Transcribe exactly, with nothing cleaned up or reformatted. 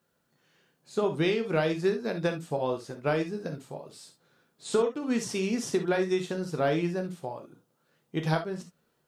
So wave rises and then falls and rises and falls. So too we see civilizations rise and fall. It happens